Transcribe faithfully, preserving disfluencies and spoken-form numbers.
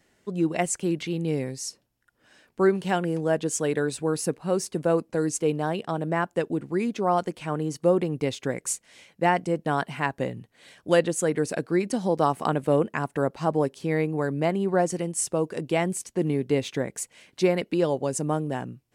W S K G News. Broome County legislators were supposed to vote Thursday night on a map that would redraw the county's voting districts. That did not happen. Legislators agreed to hold off on a vote after a public hearing where many residents spoke against the new districts. Janet Beal was among them.